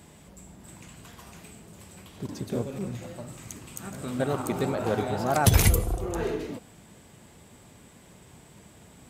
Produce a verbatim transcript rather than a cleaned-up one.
tujuh dua puluh kan lebih tim dua ribu lima ratus.